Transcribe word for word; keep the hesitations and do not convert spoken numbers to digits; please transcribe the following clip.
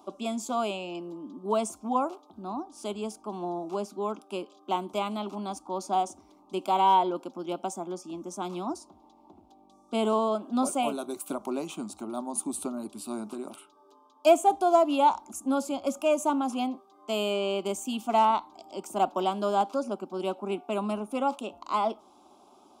Pienso en Westworld, ¿no? Series como Westworld que plantean algunas cosas de cara a lo que podría pasar los siguientes años. Pero no o, sé. O la de Extrapolations, que hablamos justo en el episodio anterior. Esa todavía, no sé, es que esa más bien te descifra extrapolando datos lo que podría ocurrir, pero me refiero a que al,